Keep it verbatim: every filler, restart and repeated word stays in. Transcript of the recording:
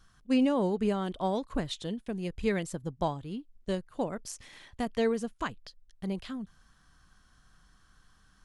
We know beyond all question from the appearance of the body, the corpse, that there was a fight, an encounter.